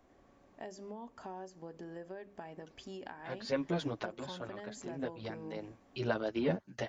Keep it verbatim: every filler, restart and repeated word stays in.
As more cars were delivered by the P I, Exemples notables són el castell de Vianden i l'abadia de